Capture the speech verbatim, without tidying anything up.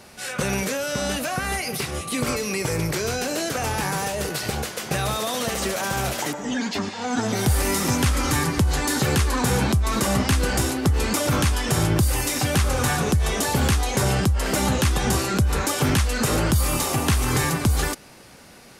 Them good vibes, you give me them good vibes. Now I won't let you out. I won't let you out.